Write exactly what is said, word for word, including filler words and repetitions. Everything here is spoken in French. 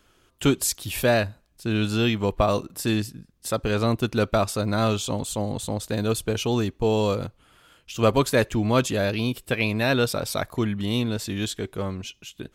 tout ce qu'il fait. Tu sais, je veux dire, il va parler... Tu sais, ça présente tout le personnage. Son, son, son stand-up special est pas... Euh, je trouvais pas que c'était too much. Il y a rien qui traînait, là. Ça, ça coule bien, là. C'est juste que comme... Je, je,